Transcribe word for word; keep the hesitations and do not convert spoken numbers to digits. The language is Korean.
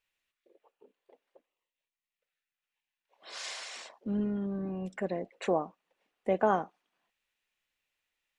음, 그래, 좋아. 내가,